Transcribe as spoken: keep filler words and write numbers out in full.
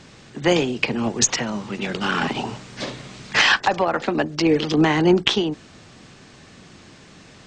They can always tell when you're lying. I bought her from a dear little man in Keene.